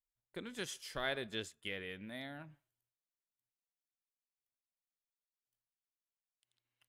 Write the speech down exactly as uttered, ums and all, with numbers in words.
Gonna just try to just get in there.